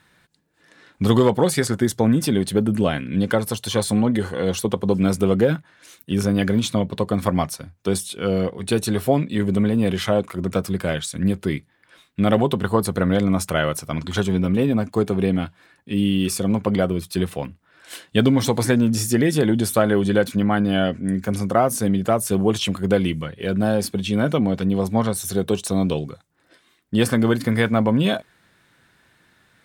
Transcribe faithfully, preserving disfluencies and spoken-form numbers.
Другой вопрос, если ты исполнитель, и у тебя дедлайн. Мне кажется, что сейчас у многих что-то подобное эс дэ вэ гэ из-за неограниченного потока информации. То есть э, у тебя телефон и уведомления решают, когда ты отвлекаешься, не ты. На работу приходится прям реально настраиваться, там, отключать уведомления на какое-то время и все равно поглядывать в телефон. Я думаю, что в последние десятилетия люди стали уделять внимание концентрации, медитации больше, чем когда-либо. И одна из причин этому – это невозможность сосредоточиться надолго. Если говорить конкретно обо мне,